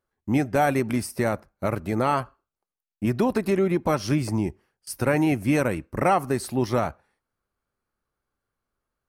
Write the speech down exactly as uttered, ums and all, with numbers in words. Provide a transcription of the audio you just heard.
медали блестят, ордена. Идут эти люди по жизни, стране верой, правдой служа,